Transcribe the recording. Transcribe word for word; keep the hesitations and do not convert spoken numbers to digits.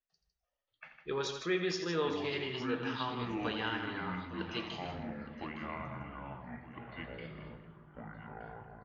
It was previously It was located in the town previously of located Paiania in on the the Tiki. town of Baiana on the Tiki.